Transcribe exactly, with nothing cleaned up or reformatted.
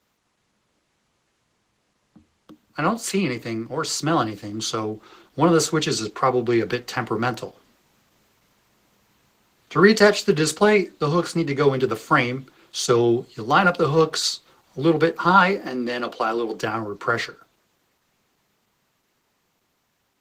I don't see anything or smell anything, so one of the switches is probably a bit temperamental. To reattach the display, the hooks need to go into the frame, so you line up the hooks a little bit high and then apply a little downward pressure.